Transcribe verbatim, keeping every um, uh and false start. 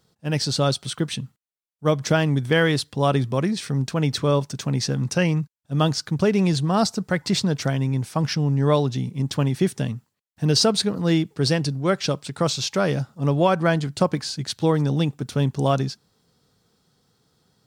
and exercise prescription. Rob trained with various Pilates bodies from twenty twelve to twenty seventeen, amongst completing his master practitioner training in functional neurology in twenty fifteen, and has subsequently presented workshops across Australia on a wide range of topics exploring the link between Pilates